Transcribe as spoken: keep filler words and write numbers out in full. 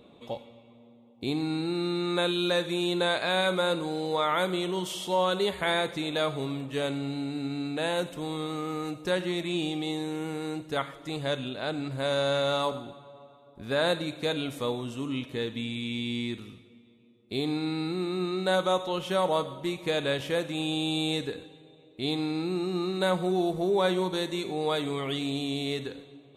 إن الذين آمنوا وعملوا الصالحات لهم جنات تجري من تحتها الأنهار ذلك الفوز الكبير إن بطش ربك لشديد إنه هو يبدئ ويعيد